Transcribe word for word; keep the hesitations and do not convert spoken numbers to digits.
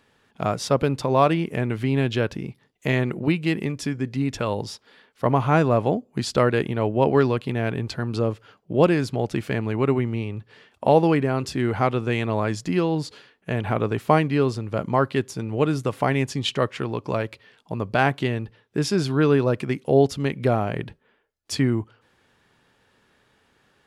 uh, Supin Talati and Veena Jetty. And we get into the details from a high level. We start at, you know, what we're looking at in terms of what is multifamily, what do we mean, all the way down to how do they analyze deals and how do they find deals and vet markets and what does the financing structure look like on the back end. This is really like the ultimate guide to